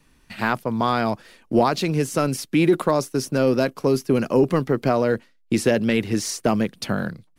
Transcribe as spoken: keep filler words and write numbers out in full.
half a mile. Watching his son speed across the snow that close to an open propeller, he said, made his stomach turn.